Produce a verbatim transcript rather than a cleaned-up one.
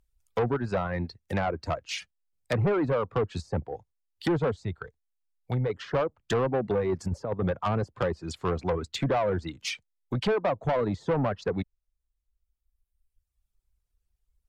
over-designed, and out of touch. At Harry's, our approach is simple. Here's our secret. We make sharp, durable blades and sell them at honest prices for as low as two dollars each. We care about quality so much that we